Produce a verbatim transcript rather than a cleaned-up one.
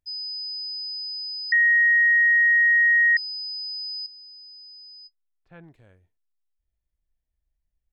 ten K.